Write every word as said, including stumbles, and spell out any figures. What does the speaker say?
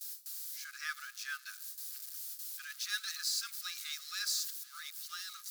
should have an agenda. An agenda is simply a list or a plan of